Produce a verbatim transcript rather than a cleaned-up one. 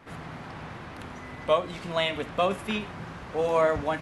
Both, you can land with both feet or one